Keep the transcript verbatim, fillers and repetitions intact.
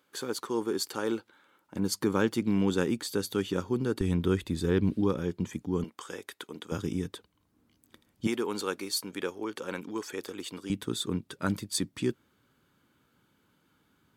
Die Schicksalskurve ist Teil eines gewaltigen Mosaiks, das durch Jahrhunderte hindurch dieselben uralten Figuren prägt und variiert. Jede unserer Gesten wiederholt einen urväterlichen Ritus und antizipiert